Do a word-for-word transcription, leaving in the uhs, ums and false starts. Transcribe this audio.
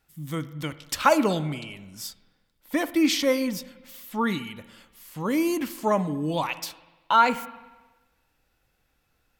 The, the title means Fifty Shades Freed. Freed from what? I...